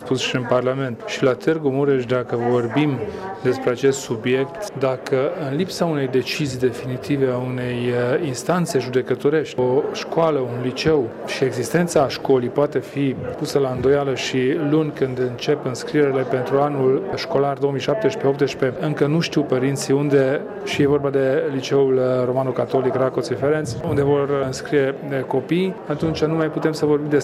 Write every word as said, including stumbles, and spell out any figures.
spus și în Parlament. Și la Târgu Mureș, dacă vorbim despre acest subiect, dacă în lipsa unei decizii definitive a unei instanțe judecătorești, o școală, un liceu și existența școlii poate fi pusă la îndoială și luni când încep înscrierile pentru anul școlar două mii șaptesprezece optsprezece, încă nu știu părinții unde, și e vorba de liceul romano-catolic Racoții Ferenc, unde vor înscrie copii, atunci nu mai putem să vorbim de